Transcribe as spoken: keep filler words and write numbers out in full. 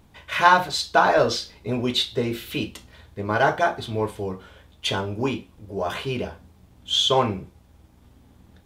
have styles in which they fit. The maraca is more for changüí, guajira, son.